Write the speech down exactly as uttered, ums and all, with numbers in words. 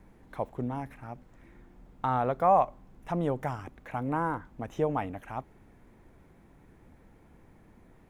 ขอบคุณมากครับอ่าแล้วก็ถ้ามีโอกาสครั้งหน้ามาเที่ยวใหม่นะครับ